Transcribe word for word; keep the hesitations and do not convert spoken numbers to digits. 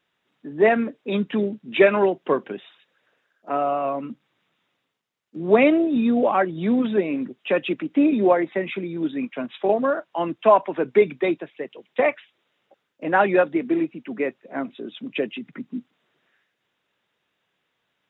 them into general purpose. Um, when you are using ChatGPT, you are essentially using Transformer on top of a big data set of text, and now you have the ability to get answers from ChatGPT.